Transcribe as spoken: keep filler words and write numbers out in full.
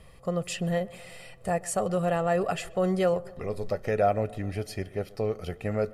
konočné, tak sa odohrávajú až v pondelok. Bylo to také dáno tím, že církev to, řekněme,